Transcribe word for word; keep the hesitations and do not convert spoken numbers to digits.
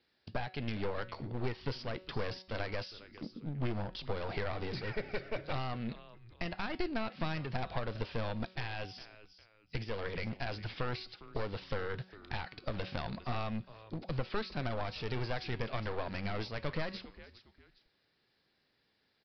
back in New York with the slight twist that I guess we won't spoil here, obviously. um, and I did not find that part of the film as exhilarating as the first or the third act of the film. Um, the first time I watched it, it was actually a bit underwhelming. I was like, okay, I just